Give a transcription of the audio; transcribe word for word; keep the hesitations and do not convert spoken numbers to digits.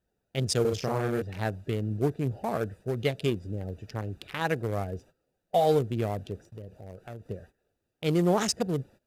And so astronomers have been working hard for decades now to try and categorize all of the objects that are out there. And in the last couple of